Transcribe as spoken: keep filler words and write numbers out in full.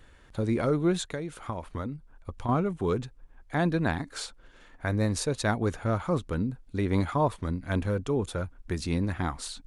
So the ogress gave Halfman a pile of wood and an axe, and then set out with her husband, leaving Halfman and her daughter busy in the house.